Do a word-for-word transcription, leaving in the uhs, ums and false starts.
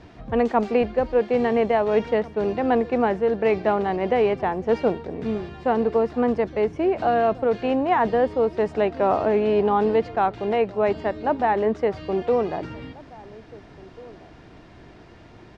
మనం కంప్లీట్గా ప్రోటీన్ అనేది అవాయిడ్ చేస్తుంటే మనకి మజిల్ బ్రేక్ డౌన్ అనేది అయ్యే ఛాన్సెస్ ఉంటుంది. సో అందుకోసం అని చెప్పేసి ప్రోటీన్ని అదర్ సోర్సెస్ లైక్ ఈ నాన్ వెజ్ కాకుండా ఎగ్ వైట్స్ అట్లా బ్యాలెన్స్ చేసుకుంటూ ఉండాలి.